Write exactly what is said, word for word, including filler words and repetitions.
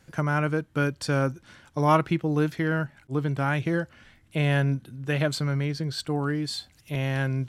come out of it, but uh, a lot of people live here, live and die here, and they have some amazing stories. And